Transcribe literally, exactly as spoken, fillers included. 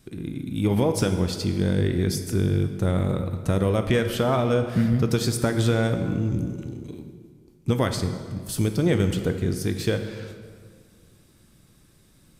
i owocem właściwie jest ta, ta rola pierwsza, ale mhm. to też jest tak, że no właśnie, w sumie to nie wiem, czy tak jest, jak się